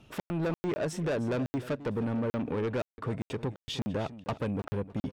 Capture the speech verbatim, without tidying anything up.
Phone ꯂꯝꯕꯤ ꯑꯁꯤꯗ ꯂꯝꯕꯤ ꯐꯠꯇꯕꯅ ꯃꯔꯝ ꯑꯣꯏꯔꯒ ꯑꯩꯈꯣꯏꯒꯤ ꯆꯠꯊꯣꯛ ꯆꯠꯁꯤꯟꯗ ꯑꯄꯟꯕ ꯈꯔ ꯄꯤ꯫